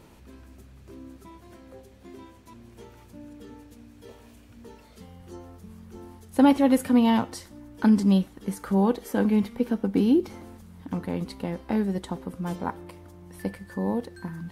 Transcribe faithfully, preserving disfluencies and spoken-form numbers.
So my thread is coming out underneath this cord, so I'm going to pick up a bead. I'm going to go over the top of my black thicker cord and